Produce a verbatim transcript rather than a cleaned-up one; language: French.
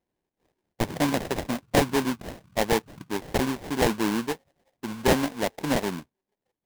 Après une association aldélyque avec des salicylaldéhydes, il donne la fumarine.